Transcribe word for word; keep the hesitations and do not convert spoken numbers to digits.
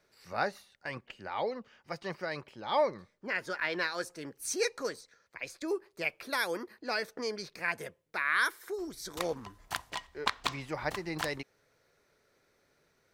Was? Ein Clown? Was denn für ein Clown? Na, so einer aus dem Zirkus. Weißt du, der Clown läuft nämlich gerade barfuß rum. Äh, wieso hat er denn seine